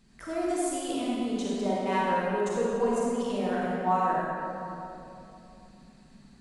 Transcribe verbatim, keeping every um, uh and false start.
Clear the sea and beach of dead matter which would poison the air and water.